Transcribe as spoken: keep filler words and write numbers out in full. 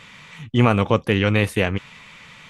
今残ってるよねん生はみ